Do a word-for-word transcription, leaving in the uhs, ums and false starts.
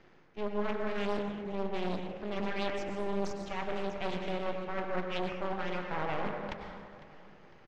The award-winning movie commemorates Moon's Japanese-educated, hard-working coal miner father.